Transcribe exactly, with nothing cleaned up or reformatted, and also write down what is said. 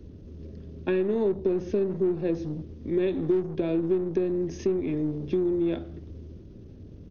I know a person who has met both Dalvinder Singh and June Yap.